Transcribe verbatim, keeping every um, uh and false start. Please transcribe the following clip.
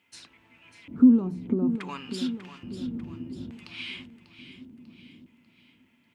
who lost loved ones.